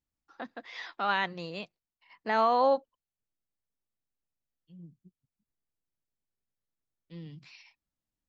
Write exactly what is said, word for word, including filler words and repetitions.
ประมาณนี้แล้วอืมอืม